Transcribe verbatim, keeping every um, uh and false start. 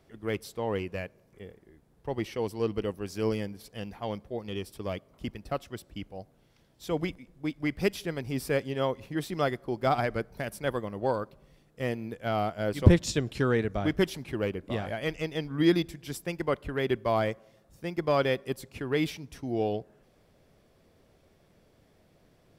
a great story that uh, probably shows a little bit of resilience and how important it is to like keep in touch with people. So we, we, we pitched him, and he said, you know, you seem like a cool guy, but that's never going to work. And uh, uh, you so pitched him curated by. We pitched him curated by, yeah. yeah. And, and, and really to just think about curated by, think about it, it's a curation tool